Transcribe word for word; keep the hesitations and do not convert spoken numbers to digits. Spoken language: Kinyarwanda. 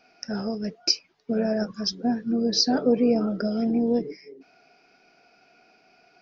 aho bati “Urarakazwa n'ubusa uriya mugabo ni we